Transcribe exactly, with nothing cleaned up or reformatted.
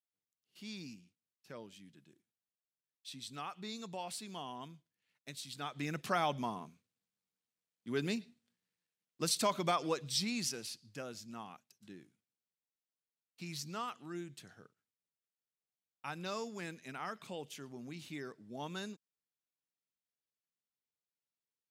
He tells you to do. She's not being a bossy mom, and she's not being a proud mom. You with me? Let's talk about what Jesus does not do. He's not rude to her. I know when in our culture, when we hear woman,